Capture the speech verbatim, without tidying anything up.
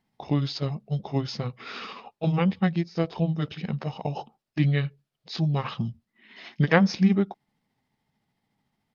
größer und größer. Und manchmal geht's da drum, wirklich einfach auch Dinge zu machen. 'Ne ganz liebe